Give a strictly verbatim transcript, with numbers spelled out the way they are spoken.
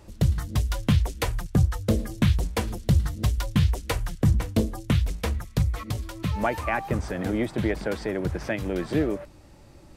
Mike Atkinson, who used to be associated with the Saint Louis Zoo,